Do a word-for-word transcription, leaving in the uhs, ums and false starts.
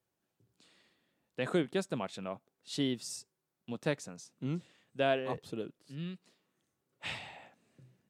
Den sjukaste matchen då, Chiefs mot Texans. Mm. Där, Absolut. Mm,